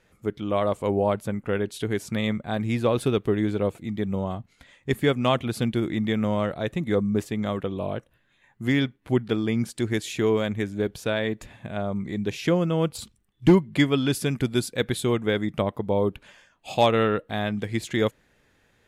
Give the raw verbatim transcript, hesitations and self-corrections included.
with a lot of awards and credits to his name. And he's also the producer of Indian Noir. If you have not listened to Indian Noir, I think you're missing out a lot. We'll put the links to his show and his website um, in the show notes. Do give a listen to this episode where we talk about horror and the history of